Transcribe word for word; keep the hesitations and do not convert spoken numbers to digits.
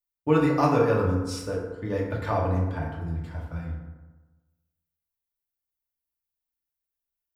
What are the other elements that create a carbon impact within a cafe?